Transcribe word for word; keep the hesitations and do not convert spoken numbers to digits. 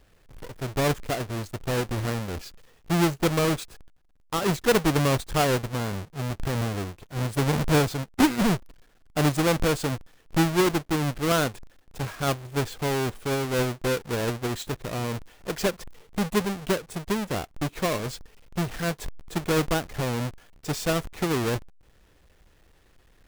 in both categories, the player behind this. He is the most, uh, he's got to be the most tired man in the Premier League, and he's the one person, and he's the one person who would have been glad to have this whole furlough bit where everybody stuck it on, except he didn't get to do that because he had to go back home to South Korea